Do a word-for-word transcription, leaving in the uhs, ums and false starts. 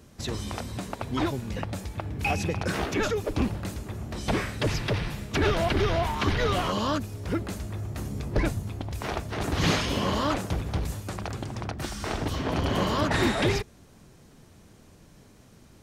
にほんめ始め。